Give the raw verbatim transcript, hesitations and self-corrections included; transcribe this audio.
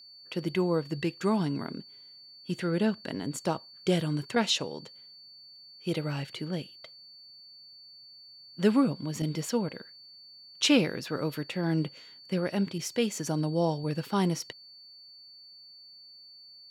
to the door of the big drawing room. He threw it open and stopped dead on the threshold. He had arrived too late. The room was in disorder. Chairs were overturned. There were empty spaces on the wall where the finest